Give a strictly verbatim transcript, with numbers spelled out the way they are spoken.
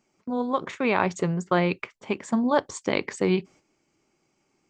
more luxury items like take some lipstick so you